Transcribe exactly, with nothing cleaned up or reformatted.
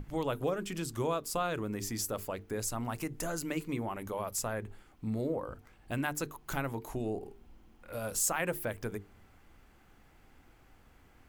people were like, why don't you just go outside when they see stuff like this? I'm like, it does make me want to go outside more. And that's a kind of a cool uh, side effect of the